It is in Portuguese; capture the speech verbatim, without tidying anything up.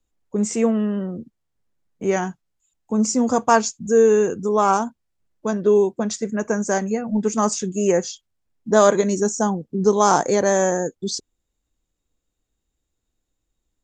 conheci um yeah, conheci um rapaz de, de lá quando, quando estive na Tanzânia. Um dos nossos guias da organização de lá era do